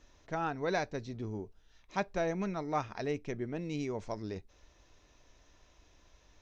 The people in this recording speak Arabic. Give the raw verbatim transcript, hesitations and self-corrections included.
كان ولا تجده حتى يمن الله عليك بمنه وفضله.